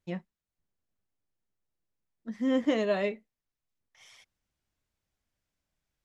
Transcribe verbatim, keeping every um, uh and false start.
يا. ايه رأيك؟